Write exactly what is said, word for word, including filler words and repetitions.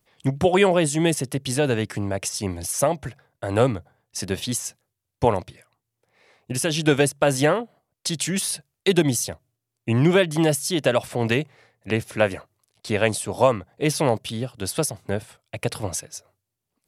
Nous pourrions résumer cet épisode avec une maxime simple, un homme, c'est deux fils pour l'Empire. Il s'agit de Vespasien, Titus et Domitien. Une nouvelle dynastie est alors fondée, les Flaviens, qui règnent sur Rome et son empire de soixante-neuf à quatre-vingt-seize.